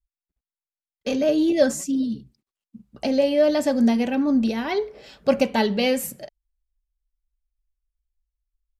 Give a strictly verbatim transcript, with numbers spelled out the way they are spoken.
He leído, sí, he leído de la Segunda Guerra Mundial, porque tal vez